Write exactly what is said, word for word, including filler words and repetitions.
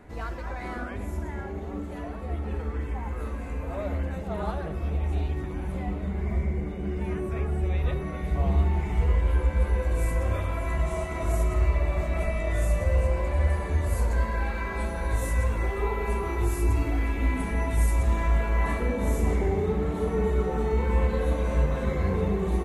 The underground.